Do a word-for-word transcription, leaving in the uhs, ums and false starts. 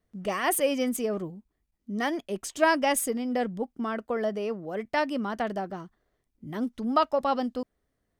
Gas ಏಜೆನ್ಸಿಯವ್ರು ನನ್ extra gas cylinder book ಮಾಡ್ಕೊಳದೇ ಒರ್ಟಾಗಿ ಮಾತಾಡ್ದಾಗ ನಂಗ್ ತುಂಬಾ ಕೋಪ ಬಂತು.